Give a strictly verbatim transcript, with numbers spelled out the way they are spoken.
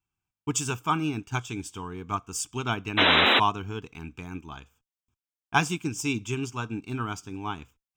which is a funny and touching story about the split identity of fatherhood and band life. As you can see, Jim's led an interesting life,